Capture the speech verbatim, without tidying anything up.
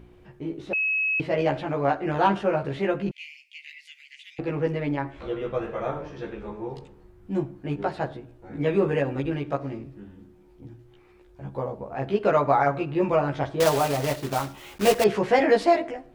I seria el Sanoa, no danso, l'altre zero qui, que no rende venya. Hi havia pa de parar, si és aquell Congo? No, n'hi passat, hi havia breu, ma jo n'hi pa conegui. Aquí, però, aquí, qui on vol dansar, si hi ha guai, allà, si va. Me que hi fa fer el cercle.